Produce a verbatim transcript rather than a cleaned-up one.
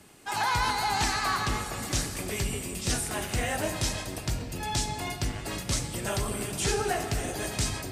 Just like heaven, you know you truly live it.